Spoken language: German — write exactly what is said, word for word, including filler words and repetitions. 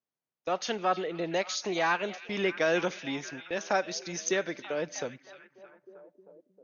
Dorthin werden in den nächsten Jahren viele Gelder fließen, deshalb ist dies sehr bedeutsam.